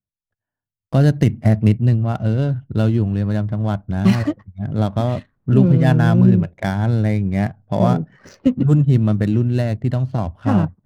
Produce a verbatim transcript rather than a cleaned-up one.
ก็จะติดแอกนิดนึงว่าเออเราอยู่โรงเรียนประจำจังหวัดนะอะไรอย่างเงี้ยเราก็อืลูกพญานาคหมื่นเหมือนมกันอะไรอย่างเงี้ยเพราะโอ้ ว่ารุ่นฮิมมันเป็นรุ่นแรกที่ต้องสอบ เข้าค่ะ